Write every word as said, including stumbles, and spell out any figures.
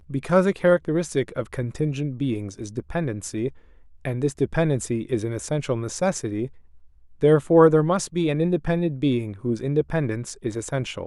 Because a characteristic of contingent beings is dependency, and this dependency is an essential necessity, therefore there must be an independent being whose independence is essential.